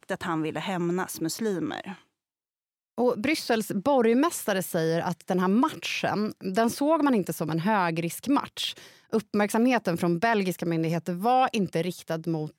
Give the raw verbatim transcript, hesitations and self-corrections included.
att han ville hämnas muslimer. Och Bryssels borgmästare säger att den här matchen, den såg man inte som en högriskmatch. Uppmärksamheten från belgiska myndigheter var inte riktad mot